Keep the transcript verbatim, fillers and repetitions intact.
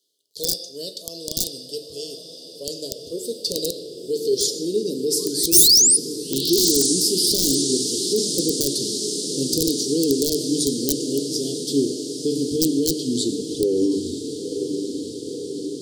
Collect rent online and get paid. Find that perfect tenant with their screening and listing services and get your leases signed with the click of a button. And tenants really love using RentRate's app too. They can pay rent using the code